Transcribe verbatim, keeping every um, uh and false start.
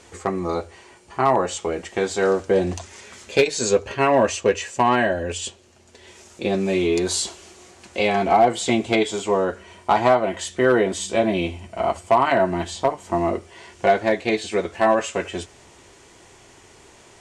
from the power switch, because there have been cases of power switch fires in these, and I've seen cases where I haven't experienced any uh, fire myself from it, but I've had cases where the power switch has